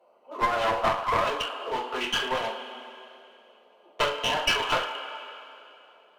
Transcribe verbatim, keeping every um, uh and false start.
rail upgrade will be to win. But in actual fact,